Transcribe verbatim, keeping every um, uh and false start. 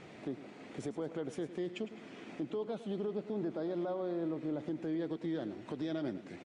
que, que se pueda esclarecer este hecho. En todo caso, yo creo que esto es un detalle al lado de lo que la gente vivía cotidiana, cotidianamente.